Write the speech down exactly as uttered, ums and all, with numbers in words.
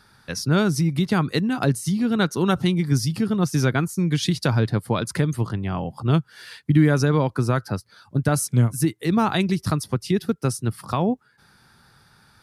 ist, ne? Sie geht ja am Ende als Siegerin, als unabhängige Siegerin aus dieser ganzen Geschichte halt hervor, als Kämpferin ja auch, ne? Wie du ja selber auch gesagt hast. Und dass ja. sie immer eigentlich transportiert wird, dass eine Frau